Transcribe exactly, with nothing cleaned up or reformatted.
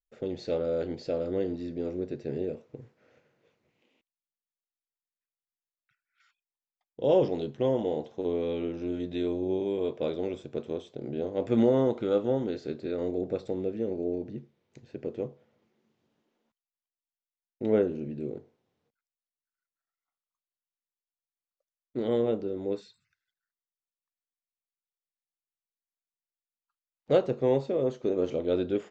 Enfin, il me serre la, il me serre la main, ils me disent bien joué, t'étais meilleur, quoi. Oh, j'en ai plein, moi, entre euh, le jeu vidéo, euh, par exemple, je sais pas toi si t'aimes bien. Un peu moins qu'avant, mais ça a été un gros passe-temps de ma vie, un gros hobby. Je sais pas toi. Ouais, le jeu vidéo, ouais. Ah ouais, de, moi aussi. Ah, t'as commencé, ouais, je connais, bah, je l'ai regardé deux fois.